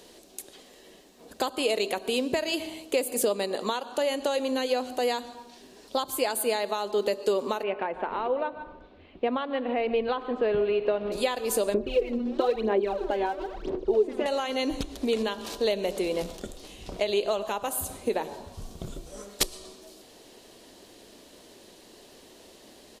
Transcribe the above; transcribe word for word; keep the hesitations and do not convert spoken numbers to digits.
Kati Erika Timperi, Keski-Suomen Marttojen toiminnanjohtaja, lapsiasiainvaltuutettu Maria-Kaisa Aula ja Mannerheimin Lastensuojeluliiton Järvi-Suomen piirin toiminnanjohtaja uusi sellainen Minna Lemmetyinen. Eli olkaapas hyvä.